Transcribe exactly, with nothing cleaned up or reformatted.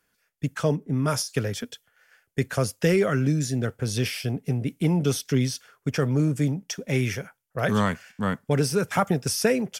become emasculated because they are losing their position in the industries which are moving to Asia, right? Right, right. What is happening at the same